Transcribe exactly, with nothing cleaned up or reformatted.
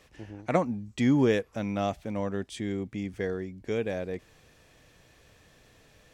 Mm-hmm. I don't do it enough in order to be very good at it.